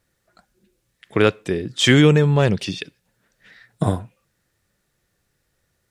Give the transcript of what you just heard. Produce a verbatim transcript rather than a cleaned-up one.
これだってじゅうよねんまえの記事やで。ああ。